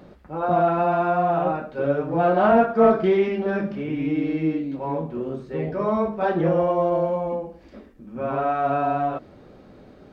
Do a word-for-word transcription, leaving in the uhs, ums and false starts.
Ah, te voilà coquine qui trompe tous ses compagnons. Va